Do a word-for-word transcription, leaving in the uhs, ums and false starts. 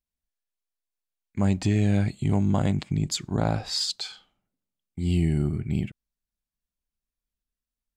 My dear, your mind needs rest. You need